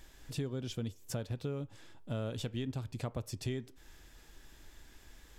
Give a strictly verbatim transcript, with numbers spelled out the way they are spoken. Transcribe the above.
Theoretisch, wenn ich die Zeit hätte. Äh, ich habe jeden Tag die Kapazität,